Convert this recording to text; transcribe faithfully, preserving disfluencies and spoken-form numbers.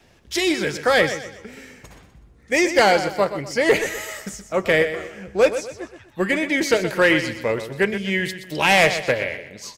Jesus Christ! These guys are fucking serious. Okay, let's... We're gonna do something crazy, folks. We're gonna use flashbangs.